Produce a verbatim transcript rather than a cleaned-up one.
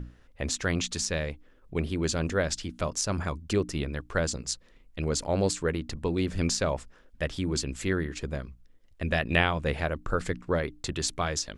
And strange to say, when he was undressed, he felt somehow guilty in their presence, and was almost ready to believe himself that he was inferior to them, and that now they had a perfect right to despise him.